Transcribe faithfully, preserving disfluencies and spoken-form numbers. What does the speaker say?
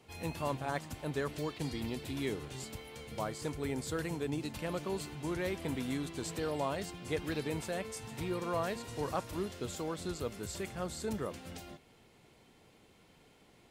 and compact and therefore convenient to use. By simply inserting the needed chemicals, Bourret can be used to sterilize, get rid of insects, deodorize, or uproot the sources of the sick house syndrome.